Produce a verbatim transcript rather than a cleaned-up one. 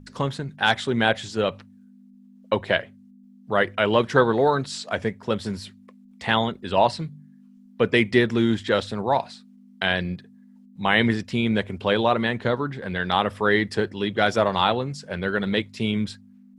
Clemson actually matches up okay, right? I love Trevor Lawrence. I think Clemson's talent is awesome, but they did lose Justin Ross. And Miami's a team that can play a lot of man coverage, and they're not afraid to leave guys out on islands, and they're going to make teams